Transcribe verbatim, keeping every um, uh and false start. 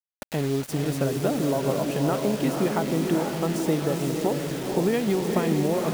and we'll simply select the logger option. Now in case you happen to unsave that info, over here you will find more